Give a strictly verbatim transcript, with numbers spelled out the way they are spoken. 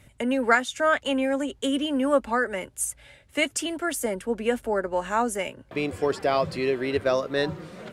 a new restaurant, and nearly eighty new apartments. fifteen percent will be affordable housing. Being forced out due to redevelopment